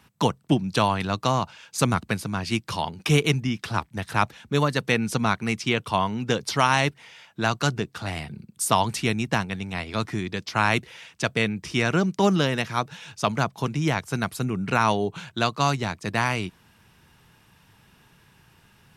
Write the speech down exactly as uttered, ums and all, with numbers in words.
กดปุ่มจอยแล้วก็สมัครเป็นสมาชิกของ เค เอ็น ดี Club นะครับไม่ว่าจะเป็นสมัครในเทียร์ของ The Tribe แล้วก็ The Clan สองเทียร์นี้ต่างกันยังไงก็คือ The Tribe จะเป็นเทียร์เริ่มต้นเลยนะครับสำหรับคนที่อยากสนับสนุนเราแล้วก็อยากจะได้